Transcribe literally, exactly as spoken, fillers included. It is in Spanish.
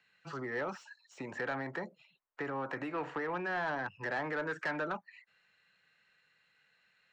sus videos, sinceramente, pero te digo, fue una gran, gran escándalo